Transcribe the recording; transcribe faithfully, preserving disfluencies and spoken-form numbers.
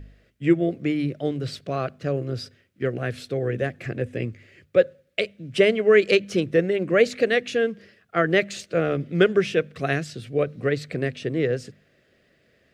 You won't be on the spot telling us your life story, that kind of thing. But January eighteenth, and then Grace Connection, our next uh, membership class is what Grace Connection is.